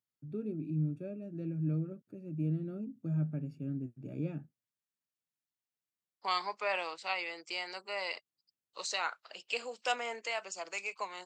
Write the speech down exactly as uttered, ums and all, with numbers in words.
Arturo, y, y muchos de, las- de los logros que se tienen hoy, pues aparecieron desde allá. Juanjo, pero, o sea, yo entiendo que, o sea, es que justamente a pesar de que come-